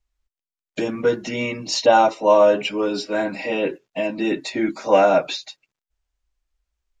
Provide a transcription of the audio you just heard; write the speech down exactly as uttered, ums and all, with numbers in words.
Bimbadeen Staff Lodge was then hit and it too collapsed.